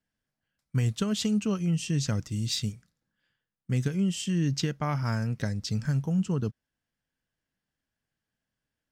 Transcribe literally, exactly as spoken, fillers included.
每周星座运势小提醒，每个运势皆包含感情和工作的